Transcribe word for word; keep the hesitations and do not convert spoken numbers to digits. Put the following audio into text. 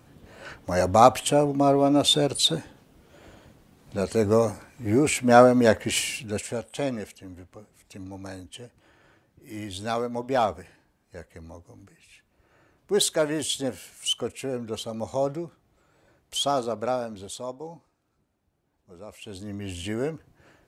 Moja babcia umarła na serce, dlatego już miałem jakieś doświadczenie w tym, w tym momencie i znałem objawy, jakie mogą być. Błyskawicznie wskoczyłem do samochodu, psa zabrałem ze sobą, bo zawsze z nim jeździłem,